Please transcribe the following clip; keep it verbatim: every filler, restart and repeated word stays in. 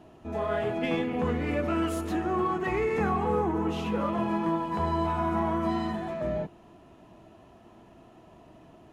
Winding rivers to the ocean.